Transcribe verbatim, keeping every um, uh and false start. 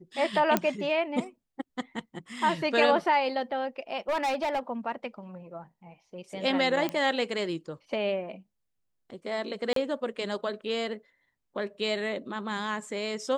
Esto es lo que tiene. Así que Pero vos ahí lo tengo que... eh, bueno, ella lo comparte conmigo. eh, sí, sí, en en verdad hay que realidad. darle crédito. Sí, Hay que darle crédito porque no cualquier, cualquier mamá hace eso